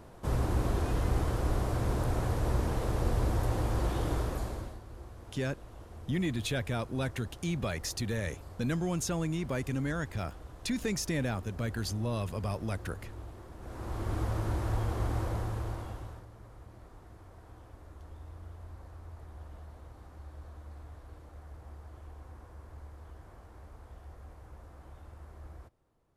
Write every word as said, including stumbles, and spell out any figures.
Yet, you need to check out Lectric E-Bikes today, the number one selling e-bike in America. Two things stand out that bikers love about Lectric.